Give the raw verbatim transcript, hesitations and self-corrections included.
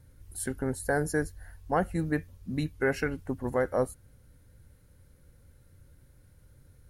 circumstances might you be pressured to provide us